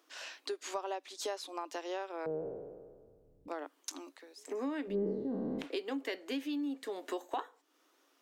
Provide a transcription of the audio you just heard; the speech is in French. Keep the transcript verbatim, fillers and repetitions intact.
de pouvoir l'appliquer à son intérieur. Euh, voilà. Donc, euh, c'est... Oui, et donc tu as défini ton pourquoi.